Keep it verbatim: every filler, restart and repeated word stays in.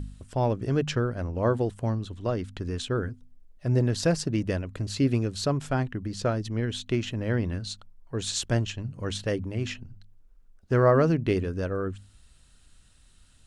the fall of immature and larval forms of life to this earth, and the necessity then of conceiving of some factor besides mere stationariness or suspension or stagnation. There are other data that are